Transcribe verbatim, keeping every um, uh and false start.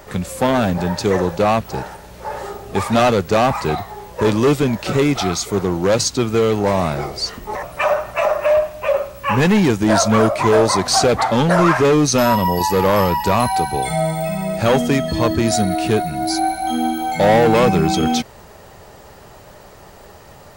confined until adopted. If not adopted, they live in cages for the rest of their lives. Many of these no-kills accept only those animals that are adoptable, healthy puppies and kittens. All others are